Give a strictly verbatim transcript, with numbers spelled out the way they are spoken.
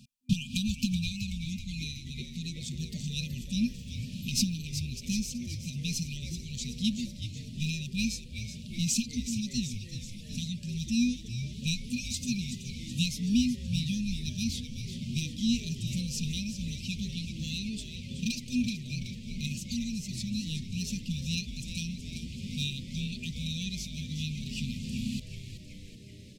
Bueno, esta mañana me reunión con el director de presupuesto Javier Martín, hizo una revisión extensa, también se trabajó con los equipos de la DEPRES y se ha comprometido, se ha comprometido de transferir diez mil millones de pesos de aquí a este fin de semana con el objeto de que podamos responder a las organizaciones y empresas que hoy día están eh, como acreedores al gobierno regional.